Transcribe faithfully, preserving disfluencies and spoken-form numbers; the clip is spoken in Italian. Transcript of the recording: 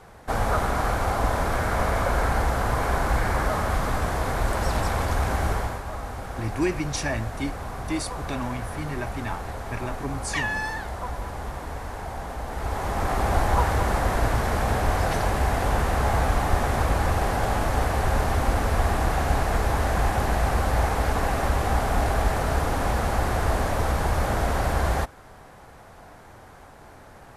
Le due vincenti disputano infine la finale per la promozione.